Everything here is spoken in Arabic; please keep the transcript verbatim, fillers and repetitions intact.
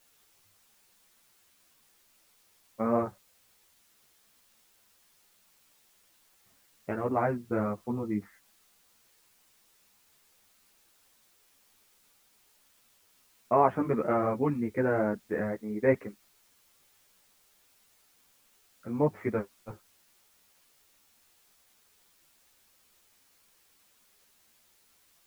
اه، يعني اقول له عايز آه، فول نضيف. اه، عشان بيبقى بني كده يعني داكن. المطفي ده.